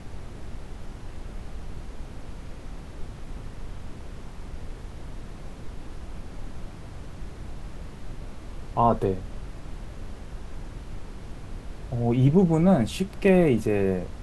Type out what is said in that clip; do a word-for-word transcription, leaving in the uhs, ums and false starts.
아, 네. 어 이 부분은 쉽게 이제